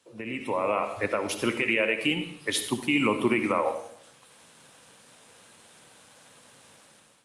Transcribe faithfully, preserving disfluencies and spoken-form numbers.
Delitua da eta ustelkeriarekin estuki loturik dago.